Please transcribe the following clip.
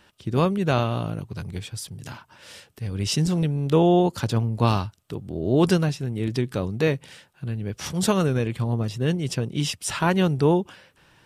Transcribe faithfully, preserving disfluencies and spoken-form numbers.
기도합니다 라고 남겨주셨습니다. 네, 우리 신숙님도 가정과 또 모든 하시는 일들 가운데 하나님의 풍성한 은혜를 경험하시는 이천이십사 년도